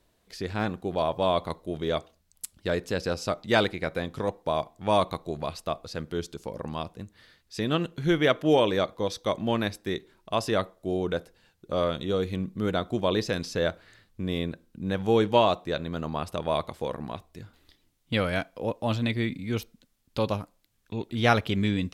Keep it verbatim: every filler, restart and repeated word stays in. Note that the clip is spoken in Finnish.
hän kuvaa vaakakuvia, ja itse asiassa jälkikäteen kroppaa vaakakuvasta sen pystyformaatin. Siinä on hyviä puolia, koska monesti asiakkuudet, joihin myydään kuvalisenssejä, niin ne voi vaatia nimenomaan sitä vaakaformaattia. Joo, ja on se niinku just tota jälkimyyntiä